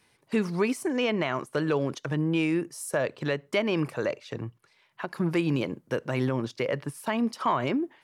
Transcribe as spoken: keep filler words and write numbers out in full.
who've recently announced the launch of a new circular denim collection. How convenient that they launched it at the same time